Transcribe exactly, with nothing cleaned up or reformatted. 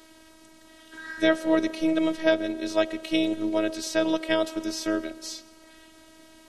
Therefore, the kingdom of heaven is like a king who wanted to settle accounts with his servants.